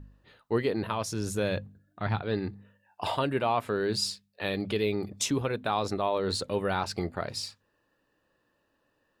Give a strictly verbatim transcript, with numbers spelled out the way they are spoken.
we're getting houses that are having a hundred offers and getting two hundred thousand dollars over asking price.